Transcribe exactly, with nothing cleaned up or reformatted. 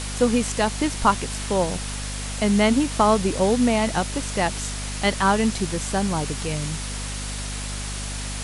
So he stuffed his pockets full, and then he followed the old man up the steps and out into the sunlight again.